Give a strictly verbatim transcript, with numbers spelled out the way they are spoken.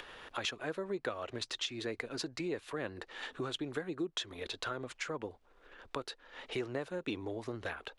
I shall ever regard Mister Cheesacre as a dear friend who has been very good to me at a time of trouble, but he'll never be more than that.